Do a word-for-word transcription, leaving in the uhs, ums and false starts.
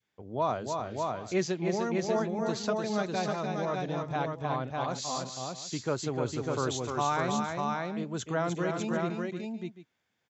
Was, was, was. Is it more is it, important? Is it more, does something like that have more of an impact on us, us because, because it was the first time, time it was groundbreaking? groundbreaking?